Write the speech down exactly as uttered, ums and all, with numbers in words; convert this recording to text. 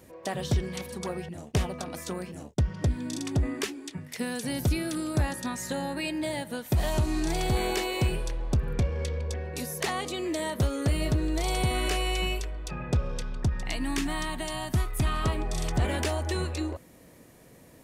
that I shouldn't have to worry, no, not about my story, no. Cause it's you who writes my story, never felt me. You said you never leave me. Ain't no matter the time that I go through you.